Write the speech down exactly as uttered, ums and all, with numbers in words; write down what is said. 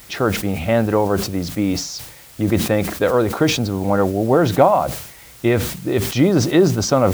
church being handed over to these beasts, you could think the early Christians would wonder, well, where's God? If, if Jesus is the Son of